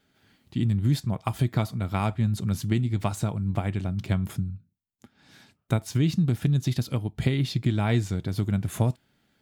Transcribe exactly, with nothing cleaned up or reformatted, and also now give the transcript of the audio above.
die in den Wüsten Nordafrikas und Arabiens um das wenige Wasser- und Weideland kämpfen. Dazwischen befindet sich das europäische Geleise, der sogenannte Fort,